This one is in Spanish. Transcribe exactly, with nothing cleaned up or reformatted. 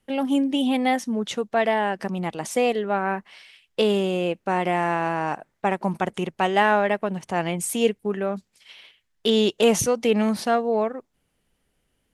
los indígenas mucho para caminar la selva, eh, para, para compartir palabra cuando están en círculo. Y eso tiene un sabor